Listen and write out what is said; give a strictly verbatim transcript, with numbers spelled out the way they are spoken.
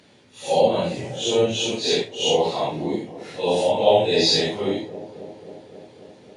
訪問團將出席座談會到訪當地社區